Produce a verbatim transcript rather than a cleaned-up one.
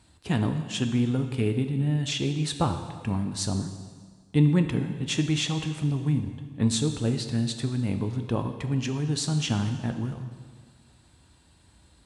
Kennel should be located in a shady spot during the summer. In winter, it should be sheltered from the wind and so placed as to enable the dog to enjoy the sunshine at will.